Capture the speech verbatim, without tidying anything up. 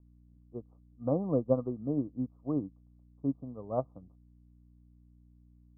It's mainly going to be me each week teaching the lessons.